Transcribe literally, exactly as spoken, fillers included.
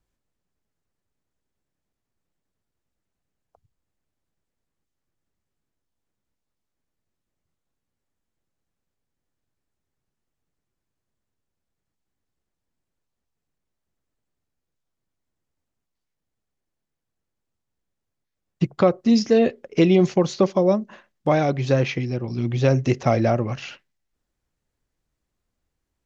Dikkatli izle, Alien Force'ta falan baya güzel şeyler oluyor. Güzel detaylar var.